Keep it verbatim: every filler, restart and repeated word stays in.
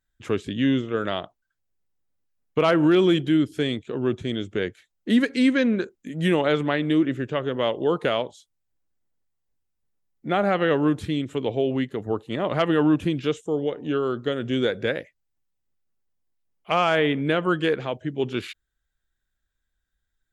choice to use it or not. But I really do think a routine is big. Even, even you know, as minute, if you're talking about workouts, not having a routine for the whole week of working out, having a routine just for what you're going to do that day. I never get how people just